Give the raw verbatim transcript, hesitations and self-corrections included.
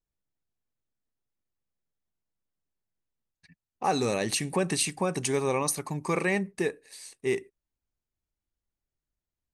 Allora, il cinquanta e cinquanta è giocato dalla nostra concorrente e